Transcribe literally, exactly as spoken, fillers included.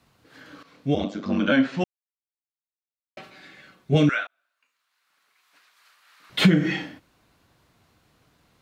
One, so calm it down, four. One rep. Two.